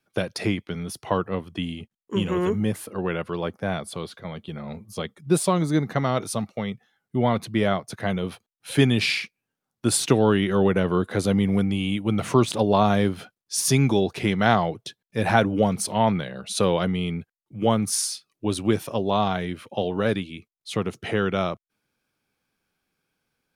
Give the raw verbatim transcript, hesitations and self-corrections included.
that tape and this part of the, you know, mm-hmm. the myth or whatever like that. So it's kind of like, you know, it's like this song is going to come out at some point. We want it to be out to kind of finish the story or whatever. Cause I mean, when the, when the first Alive single came out, it had Once on there. So, I mean, Once was with Alive already sort of paired up.